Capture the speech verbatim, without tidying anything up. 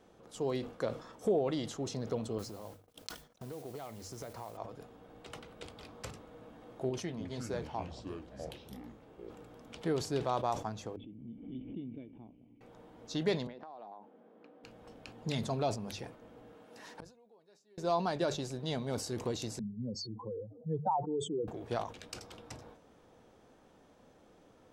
做一个获利出清的动作的时候，很多股票你是在套牢的。股讯你一定是在套牢的，六四八八环球金你一定在套牢，即便你没套牢，你也赚不到什么钱。可是如果你在四月十号卖掉，其实你有没有吃亏？其实你没有吃亏，因为大多数的股票